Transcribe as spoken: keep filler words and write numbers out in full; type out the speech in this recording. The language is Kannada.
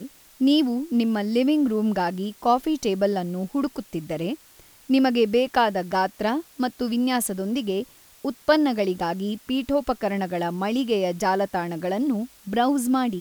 ನೀವು ನಿಮ್ಮ ಲಿವಿಂಗ್ ರೂಮ್‌ಗಾಗಿ ಕಾಫಿ ಟೇಬಲ್ ಅನ್ನು ಹುಡುಕುತ್ತಿದ್ದರೆ, ನಿಮಗೆ ಬೇಕಾದ ಗಾತ್ರ ಮತ್ತು ವಿನ್ಯಾಸದೊಂದಿಗೆ ಉತ್ಪನ್ನಗಳಿಗಾಗಿ ಪೀಠೋಪಕರಣಗಳ ಮಳಿಗೆಯ ಜಾಲತಾಣಗಳನ್ನು ಬ್ರೌಸ್ ಮಾಡಿ.